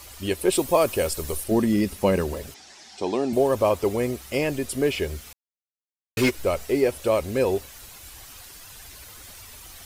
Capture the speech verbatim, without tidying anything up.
the official podcast of the forty-eighth Fighter Wing. To learn more about the wing and its mission, forty-eighth dot A F dot mil